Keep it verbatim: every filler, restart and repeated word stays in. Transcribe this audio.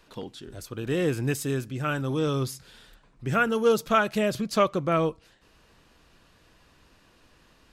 culture. That's what it is. And this is Behind the Wheels. Behind the Wheels podcast, we talk about